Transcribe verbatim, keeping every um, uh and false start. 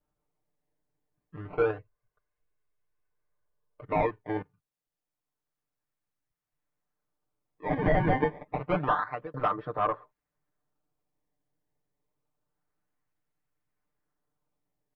Então, knallt لا لا بس هتطلع هتطلع مش هتعرفه.